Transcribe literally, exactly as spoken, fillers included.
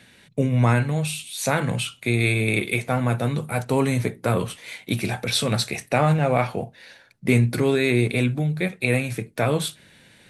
humanos sanos que estaban matando a todos los infectados y que las personas que estaban abajo dentro del búnker eran infectados